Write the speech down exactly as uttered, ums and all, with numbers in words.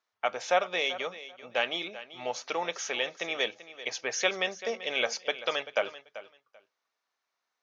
A pesar de ello, Daniil mostró un excelente nivel, especialmente en el aspecto mental.